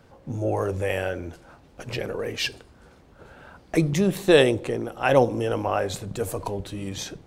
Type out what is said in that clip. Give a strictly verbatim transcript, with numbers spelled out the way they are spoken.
more than a generation. I do think, and I don't minimize the difficulties